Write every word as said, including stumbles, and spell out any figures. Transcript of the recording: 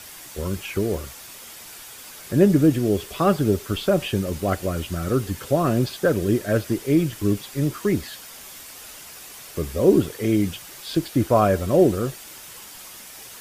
weren't sure. An individual's positive perception of Black Lives Matter declined steadily as the age groups increased. For those aged sixty-five and older,